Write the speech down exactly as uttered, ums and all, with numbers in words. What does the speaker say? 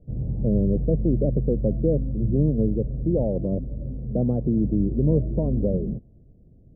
And especially with episodes like this, Zoom, where you get to see all of us, that might be the, the most fun way